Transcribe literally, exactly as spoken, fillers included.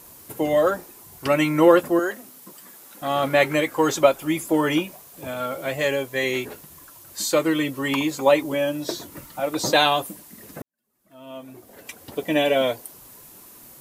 For running northward, uh, magnetic course about three forty, uh, ahead of a southerly breeze, light winds out of the south. Um, looking at a